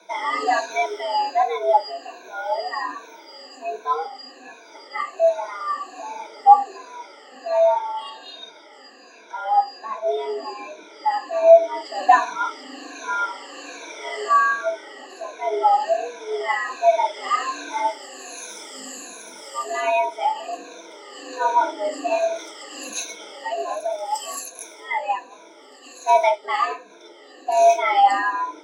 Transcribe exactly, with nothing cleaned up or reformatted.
đã làm em là rất là nhiều cái việc mới là xây tốt, chẳng hạn như là tốt rồi bạn em này làm về sửa động em số cái mới đi làm đây là giá hôm nay em sẽ cho mọi người xem cây mới về em rất là đẹp. Cây bạch mã, cây này